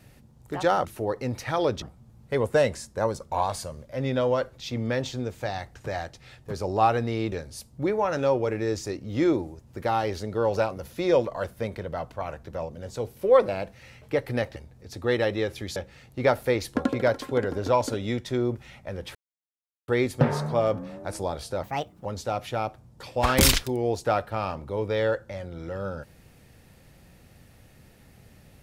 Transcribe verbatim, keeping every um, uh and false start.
Good That's job for intelligent. Hey, well, thanks. That was awesome. And you know what? She mentioned the fact that there's a lot of need, and we want to know what it is that you, the guys and girls out in the field, are thinking about product development. And so for that, get connected. It's a great idea through, you got Facebook, you got Twitter, there's also YouTube and the Tradesman's Club. That's a lot of stuff. Right. One-stop shop, Klein Tools dot com. Go there and learn.